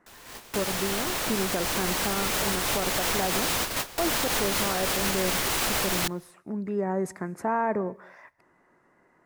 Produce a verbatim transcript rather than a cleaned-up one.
por día si nos alcanza una cuarta playa. Cualquier cosa va a depender si queremos un día descansar o